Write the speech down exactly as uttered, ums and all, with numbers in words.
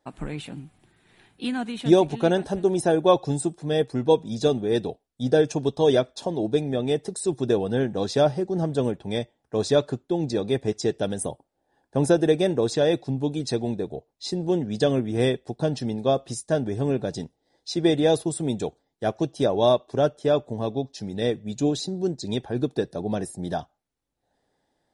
이어 북한은 탄도미사일과 군수품의 불법 이전 외에도 이달 초부터 약 천오백 명의 특수부대원을 러시아 해군 함정을 통해 러시아 극동 지역에 배치했다면서 병사들에겐 러시아의 군복이 제공되고 신분 위장을 위해 북한 주민과 비슷한 외형을 가진 시베리아 소수민족 야쿠티아와 브라티아 공화국 주민의 위조 신분증이 발급됐다고 말했습니다.